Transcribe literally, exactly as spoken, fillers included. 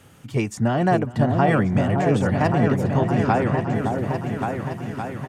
Kate's nine out of ten hiring managers are having difficulty hiring.